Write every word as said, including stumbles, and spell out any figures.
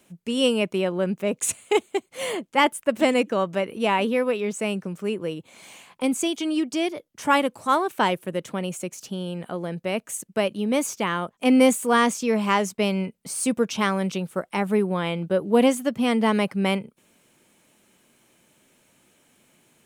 being at the Olympics. That's the pinnacle. But yeah, I hear what you're saying completely. And Sagen, you did try to qualify for the twenty sixteen Olympics, but you missed out. And this last year has been super challenging for everyone. But what has the pandemic meant?